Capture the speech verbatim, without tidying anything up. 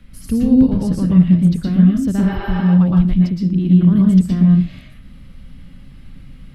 store, but also on her Instagram. So that uh, quite connected with Eden on Instagram.